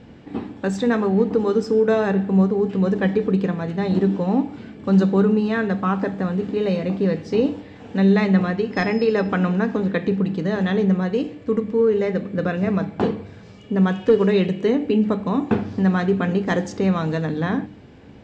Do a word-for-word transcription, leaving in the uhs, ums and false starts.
First நம்ம ஊற்றும் போது சூடாக இருக்கும் போது ஊற்றும் போது கட்டி பிடிக்கிற மாதிரி தான் இருக்கும். கொஞ்சம் பொறுமையாக அந்த பாத்திரத்தை வந்து கீழே இறக்கி வச்சு நல்லா இந்த மாதிரி கரண்டியில் பண்ணோம்னா கொஞ்சம் கட்டி பிடிக்குது. அதனால் இந்த மாதிரி துடுப்பு இல்லை இது இந்த பாருங்கள் மத்து, இந்த மத்து கூட எடுத்து பின்பக்கம் இந்த மாதிரி பண்ணி கரைச்சிட்டே வாங்க. நல்லா